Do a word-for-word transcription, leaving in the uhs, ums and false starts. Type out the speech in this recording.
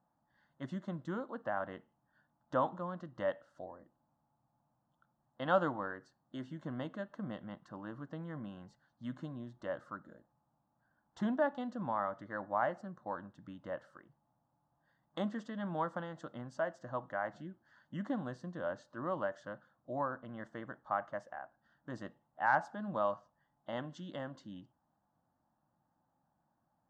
If you can do it without it, don't go into debt for it. In other words, if you can make a commitment to live within your means, you can use debt for good. Tune back in tomorrow to hear why it's important to be debt-free. Interested in more financial insights to help guide you? You can listen to us through Alexa or in your favorite podcast app. Visit Aspen Wealth M G M T